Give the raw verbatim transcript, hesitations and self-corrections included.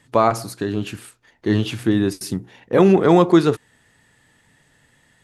passos que a gente, que a gente fez assim. É, um, é uma coisa